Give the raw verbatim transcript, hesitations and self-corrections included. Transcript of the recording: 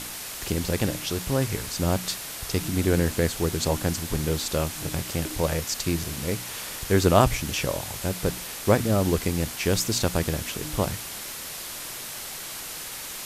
games I can actually play here. It's not taking me to an interface where there's all kinds of Windows stuff that I can't play. It's teasing me. There's an option to show all of that, but right now I'm looking at just the stuff I can actually play.